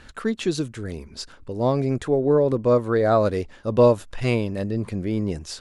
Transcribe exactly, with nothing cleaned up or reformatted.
creatures of dreams, belonging to a world above reality, above pain and inconvenience.